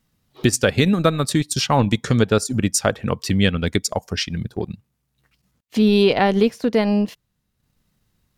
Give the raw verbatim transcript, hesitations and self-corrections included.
bis dahin und dann natürlich zu schauen, wie können wir das über die Zeit hin optimieren. Und da gibt es auch verschiedene Methoden. Wie äh, legst du denn